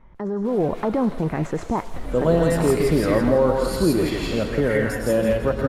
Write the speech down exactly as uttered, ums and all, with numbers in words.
As a rule, I don't think I suspect. The landscapes here are more Swedish in appearance than